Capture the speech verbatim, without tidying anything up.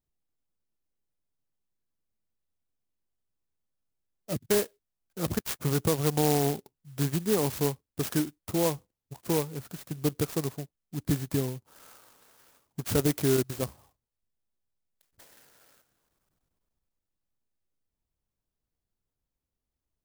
Après, après, tu pouvais pas vraiment deviner en soi. Parce que toi, pour toi, est-ce que c'était une bonne personne au fond? Ou t'hésitais en... Ou tu savais que déjà.